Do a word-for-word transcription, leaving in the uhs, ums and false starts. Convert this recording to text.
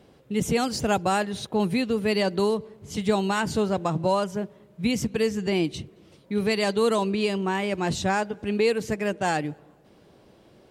Iniciando os trabalhos, convido o vereador Sidiomar Souza Barbosa, vice-presidente, e o vereador Almir Maia Machado, primeiro secretário,